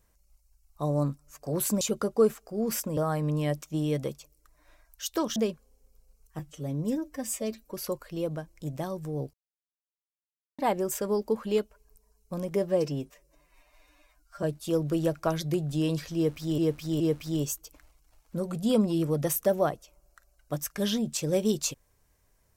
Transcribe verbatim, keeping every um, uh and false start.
А он вкусный, еще какой вкусный, дай мне отведать. Что ж, дай. Отломил косарь кусок хлеба и дал волку. Нравился волку хлеб, он и говорит: хотел бы я каждый день хлеб е- е- есть, но где мне его доставать? Подскажи, человече.